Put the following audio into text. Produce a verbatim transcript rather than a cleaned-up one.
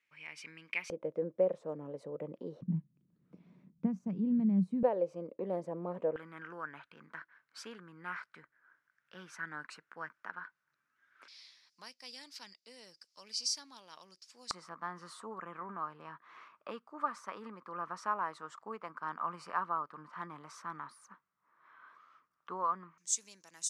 pohjaisimmin käsitetyn persoonallisuuden ihme. Tässä ilmenee syvällisin yleensä mahdollinen luonnehdinta, silmin nähty, ei sanoiksi puettava. Vaikka Jan van Eyck olisi samalla ollut vuosisatansa suuri runoilija, ei kuvassa ilmituleva salaisuus kuitenkaan olisi avautunut hänelle sanassa. Tuo on syvimpänä